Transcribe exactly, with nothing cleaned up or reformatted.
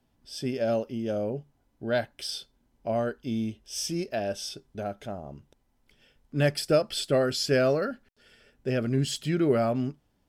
C L E O, Recs, R E C S dot com. Next up, Star Sailor. They have a new studio album